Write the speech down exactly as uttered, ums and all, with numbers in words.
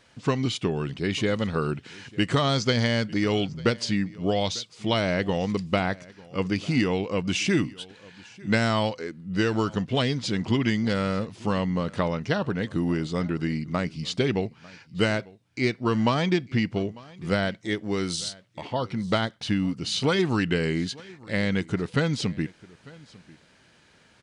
from the store, in case you haven't heard, because they had the old Betsy Ross flag on the back of the heel of the shoes. Now, there were complaints, including uh, from uh, Colin Kaepernick, who is under the Nike stable, that it reminded people that it was harkened back to the slavery days, and it could offend some people.